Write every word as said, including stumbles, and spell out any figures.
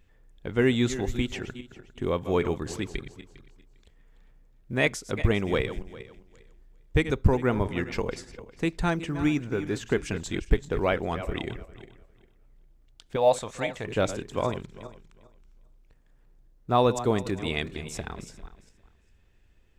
a very useful feature to avoid oversleeping. Next, a brain whale. Pick the program of your choice. Take time to read the description so you pick the right one for you. Feel also free to adjust its volume. Now let's go into the ambient sounds.